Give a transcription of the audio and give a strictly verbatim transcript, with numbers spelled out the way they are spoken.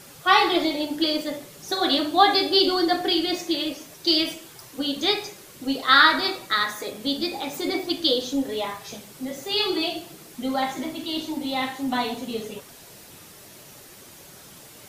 hydrogen in place of sodium, what did we do in the previous case? We did, we added acid. We did acidification reaction. In the same way, do acidification reaction by introducing